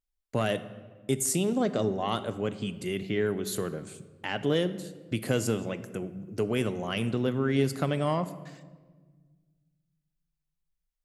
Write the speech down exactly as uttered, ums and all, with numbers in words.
but it seemed like a lot of what he did here was sort of ad-libbed because of like the the way the line delivery is coming off.